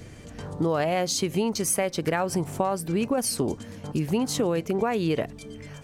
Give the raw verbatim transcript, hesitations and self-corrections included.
No oeste, vinte e sete graus em Foz do Iguaçu e vinte e oito em Guaíra.